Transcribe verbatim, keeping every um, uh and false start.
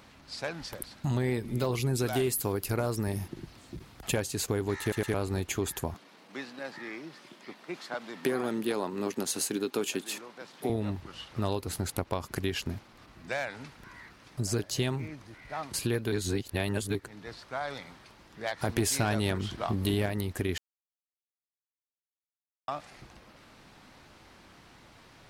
Мы должны задействовать разные части своего тела, разные чувства. Первым делом нужно сосредоточить ум на лотосных стопах Кришны. Затем, следуя за описанием деяний Кришны,